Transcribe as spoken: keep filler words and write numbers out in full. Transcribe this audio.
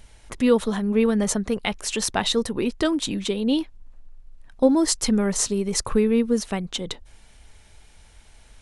To be awful hungry when there's something extra special to eat, don't you, Janie? Almost timorously this query was ventured.